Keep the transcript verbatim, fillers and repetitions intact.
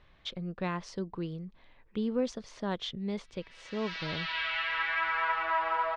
and grass so green, rivers of such mystic silver.